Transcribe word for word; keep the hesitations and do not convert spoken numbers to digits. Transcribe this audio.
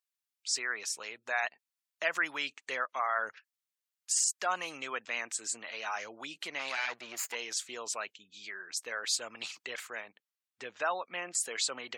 seriously that every week there are stunning new advances in A I. A week in A I these days feels like years. There are so many different developments. There's so many different